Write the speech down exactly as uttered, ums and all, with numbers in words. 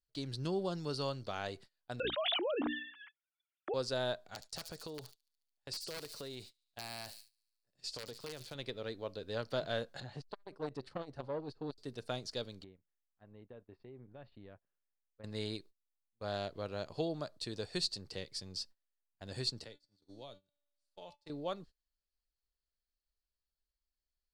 games no one was on by, and was a, a typical historically uh, historically I'm trying to get the right word out there, but uh, historically Detroit have always hosted the Thanksgiving game, and they did the same this year when they were, were at home to the Houston Texans, and the Houston Texans won forty-one